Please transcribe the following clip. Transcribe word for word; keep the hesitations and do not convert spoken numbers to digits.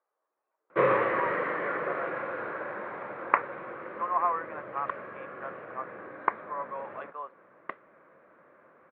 Don't know how we're gonna top this game. That's struggle. Like those